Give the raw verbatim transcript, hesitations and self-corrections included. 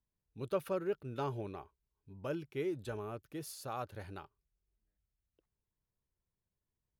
متفرق نہ ہونا بلکہ جماعت کے ساتھ رہنا۔